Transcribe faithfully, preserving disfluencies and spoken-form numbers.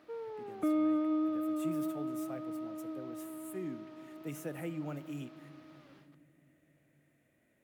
begins to make a difference. Jesus told the disciples once that there was food. They said, hey, you want to eat?